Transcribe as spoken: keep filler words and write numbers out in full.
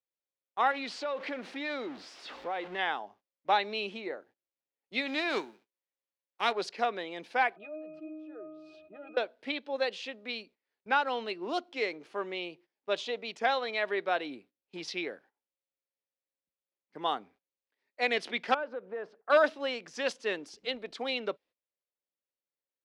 Are you so confused right now by me here? You knew I was coming. In fact, you're the teachers. You're the people that should be not only looking for me, but should be telling everybody he's here. Come on. And it's because of this earthly existence in between the